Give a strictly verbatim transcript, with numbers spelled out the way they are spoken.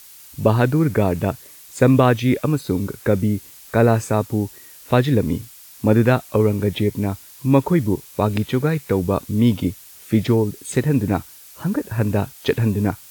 ꯕꯍꯥꯗꯨꯔꯒꯔꯗ ꯁꯝꯚꯥꯖꯤ ꯑꯃꯁꯨꯡ ꯀꯕꯤ ꯀꯂꯁꯄꯨ ꯐꯥꯖꯤꯜꯂꯝꯃꯤ, ꯃꯗꯨꯗ ꯑꯧꯔꯪꯒꯖꯦꯕꯅ ꯃꯈꯣꯏꯕꯨ ꯐꯥꯒꯤ ꯖꯣꯒꯥꯏ ꯇꯧꯕ ꯃꯤꯒꯤ ꯐꯤꯖꯣꯜ ꯁꯦꯠꯍꯟꯗꯨꯅ ꯍꯪꯒꯠ ꯍꯟꯗꯥ ꯆꯠꯍꯟꯗꯨꯅ